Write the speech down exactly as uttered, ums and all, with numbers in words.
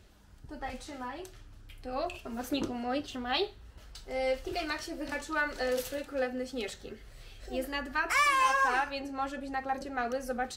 Tutaj trzymaj. Tu, pomocniku mój, trzymaj. W T K Maxxie wyhaczyłam strój Królewny Śnieżki. Jest na dwa trzy lata, więc może być na klarcie mały. Zobaczymy.